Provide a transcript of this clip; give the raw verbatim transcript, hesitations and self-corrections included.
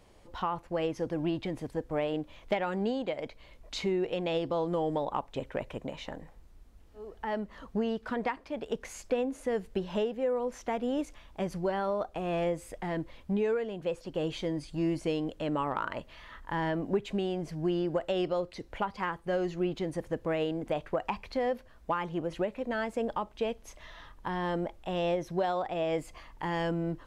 pathways or the regions of the brain that are needed to enable normal object recognition. Um, we conducted extensive behavioral studies as well as um, neural investigations using M R I, um, which means we were able to plot out those regions of the brain that were active while he was recognizing objects, um, as well as um,